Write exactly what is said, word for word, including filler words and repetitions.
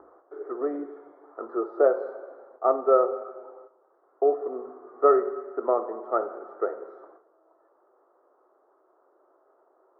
to read and to assess under often very demanding time constraints.